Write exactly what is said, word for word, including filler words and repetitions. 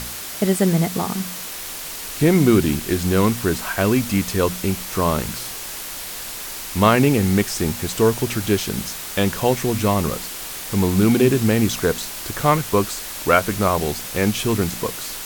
It is a minute long. Kim Moody is known for his highly detailed ink drawings. Mining and mixing historical traditions and cultural genres, from illuminated manuscripts to comic books, graphic novels, and children's books.